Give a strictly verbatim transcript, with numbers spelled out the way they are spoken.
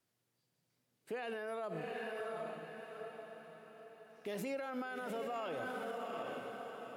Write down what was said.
فعلا يا رب كثيرا ما نتضايق